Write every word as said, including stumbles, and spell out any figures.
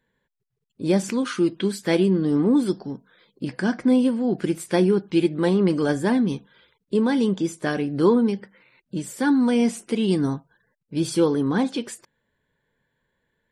Я слушаю ту старинную музыку, и как наяву предстает перед моими глазами и маленький старый домик, и сам маэстрино, веселый мальчик.